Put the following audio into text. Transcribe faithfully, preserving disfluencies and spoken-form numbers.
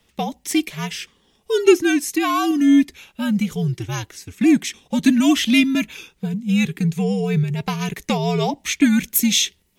Batzig hast. Und es nützt dir auch nichts, wenn dich unterwegs verflügst. Oder noch schlimmer, wenn irgendwo in einem Bergtal abstürzt.